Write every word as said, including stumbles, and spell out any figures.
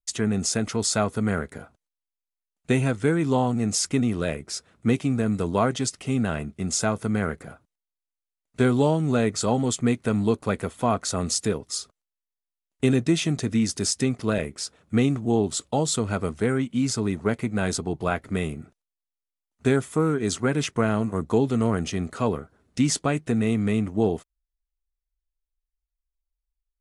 Eastern and Central South America. They have very long and skinny legs, making them the largest canine in South America. Their long legs almost make them look like a fox on stilts. In addition to these distinct legs, maned wolves also have a very easily recognizable black mane. Their fur is reddish-brown or golden-orange in color, despite the name maned wolf.